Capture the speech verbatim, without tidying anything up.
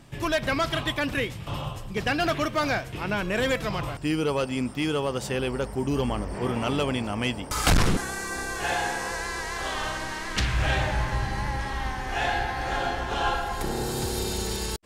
Democratic country. இங்க தண்டனை கொடுப்பாங்க, ஆனா நிறைவேற்ற மாட்டாங்க. தீவிரவாதியின் தீவிரவாத செயலை விட கொடூரமானது ஒரு நல்லவனின் அமைதி.